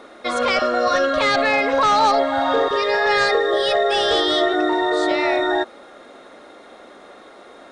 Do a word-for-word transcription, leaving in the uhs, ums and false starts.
Just have one cavern hole. Get around, he think. Sure.